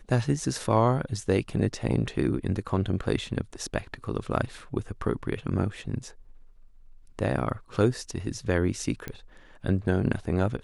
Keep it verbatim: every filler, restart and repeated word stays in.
That is as far as they can attain to in the contemplation of the spectacle of life with appropriate emotions. They are close to his very secret, and know nothing of it.